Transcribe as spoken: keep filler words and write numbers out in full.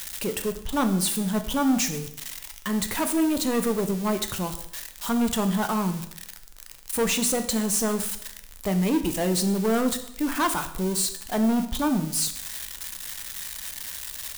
it with plums from her plum tree, and covering it over with a white cloth, hung it on her arm. For she said to herself, there may be those in the world who have apples and need plums.